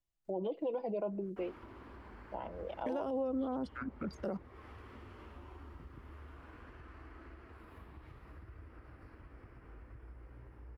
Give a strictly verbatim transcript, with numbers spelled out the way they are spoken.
وممكن الواحد يربي ازاي يعني لا او هو ما مش عارفة الصراحة.